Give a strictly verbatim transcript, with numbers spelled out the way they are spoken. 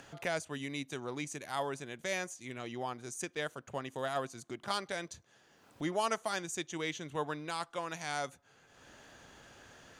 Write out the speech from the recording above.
podcast where you need to release it hours in advance. You know, you want to sit there for twenty-four hours as good content. We want to find the situations where we're not going to have